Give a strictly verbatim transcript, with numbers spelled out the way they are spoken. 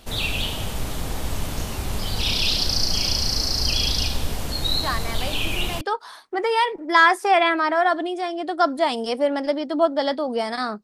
जाना है भाई, नहीं तो मतलब यार लास्ट ईयर है हमारा और अब नहीं जाएंगे तो कब जाएंगे फिर, मतलब ये तो बहुत गलत हो गया ना।